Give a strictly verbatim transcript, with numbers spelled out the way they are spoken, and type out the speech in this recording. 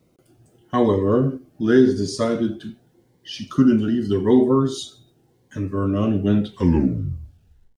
However, Liz decided she couldn't leave the Rovers and Vernon went alone.